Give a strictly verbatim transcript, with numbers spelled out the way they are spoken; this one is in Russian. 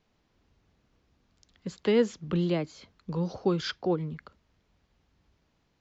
стс блядь глухой школьник